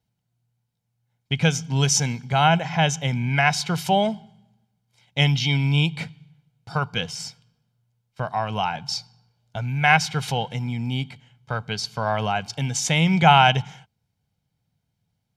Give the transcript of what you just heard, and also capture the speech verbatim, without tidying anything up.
Because listen, God has a masterful and unique purpose for our lives. A masterful and unique purpose for our lives. And the same God